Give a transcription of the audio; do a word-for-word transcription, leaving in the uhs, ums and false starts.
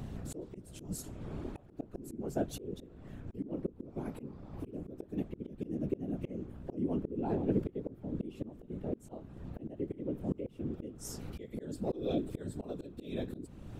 So it's just the consumers are changing. You want to go back and feed up with the connectivity again and again and again, or you want to rely on a repeatable foundation of the data itself, and that repeatable foundation is here, here's one of the here's one of the data